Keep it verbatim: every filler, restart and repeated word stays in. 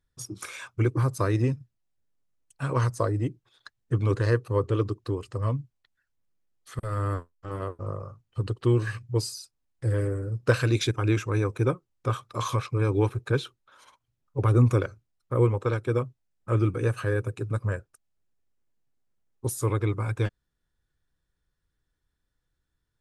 بقول لك واحد صعيدي. آه، واحد صعيدي ابنه تعب فوداه للدكتور. تمام. ف آه، فالدكتور بص، آه، دخل يكشف عليه شويه وكده، تاخ- اتاخر شويه جوه في الكشف، وبعدين طلع. فاول ما طلع كده قال له البقيه في حياتك، ابنك مات. بص الراجل بقى تعب.